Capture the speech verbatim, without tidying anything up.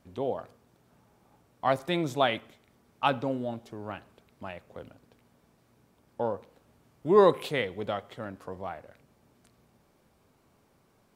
door are things like, I don't want to rent my equipment, or we're okay with our current provider.